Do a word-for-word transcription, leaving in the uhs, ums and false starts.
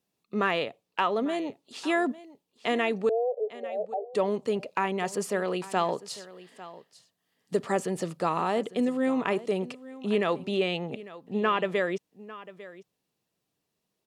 my element my here, element and I will, and I will, don't think I necessarily felt, necessarily felt the presence of God presence in the room. I think, room. you know, I think, being you know, being not a very, not a very